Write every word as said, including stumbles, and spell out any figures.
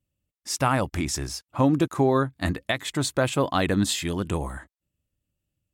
Style pieces, home decor, and extra special items she'll adore.